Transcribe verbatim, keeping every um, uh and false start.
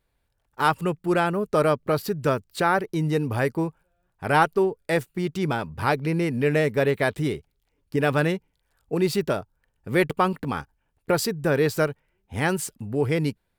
आफ्नो पुरानो तर प्रसिद्ध चार इन्जिन भएको रातो एफपिटीमा भाग लिने निर्णय गरेका थिए किनभने उनीसित वेटपङ्क्टमा प्रसिद्ध रेसर ह्यान्स बोहेनिक